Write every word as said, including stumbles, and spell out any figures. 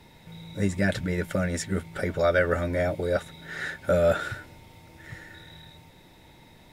He's got to be the funniest group of people I've ever hung out with. Uh,